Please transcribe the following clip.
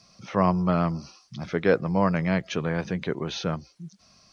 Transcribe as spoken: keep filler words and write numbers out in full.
from, um, I forget the morning actually, I think it was um,